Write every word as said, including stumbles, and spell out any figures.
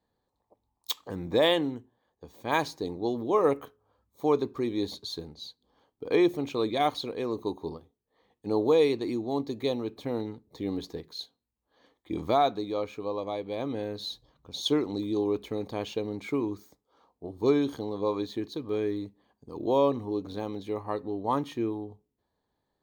And then the fasting will work for the previous sins. In a way that you won't again return to your mistakes. Because certainly you'll return to Hashem in truth. And the one who examines your heart will want you.